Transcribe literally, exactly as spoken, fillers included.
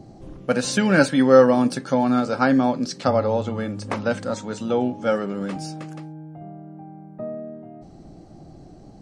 But as soon as we were around the corner, the high mountains covered all the wind and left us with low variable winds.